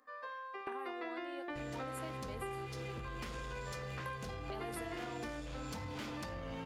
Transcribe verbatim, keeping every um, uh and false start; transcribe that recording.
Ah, um ano e, um ano e seis meses. Elas eram